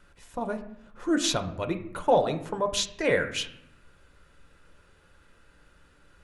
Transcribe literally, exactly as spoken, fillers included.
I thought I heard somebody calling from upstairs.